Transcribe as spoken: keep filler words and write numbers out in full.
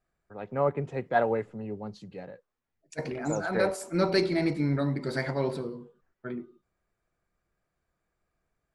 We're like, no one can take that away from you once you get it. Exactly. And, that's, and that's not taking anything wrong, because I have also really